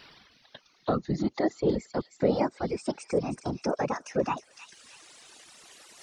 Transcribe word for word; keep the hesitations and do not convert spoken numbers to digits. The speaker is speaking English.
A visitor says a prayer for the sick student into adulthood life.